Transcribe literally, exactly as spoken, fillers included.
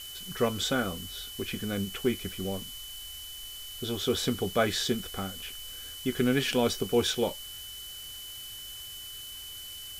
drum sounds, which you can then tweak if you want. There's also a simple bass synth patch. You can initialize the voice slot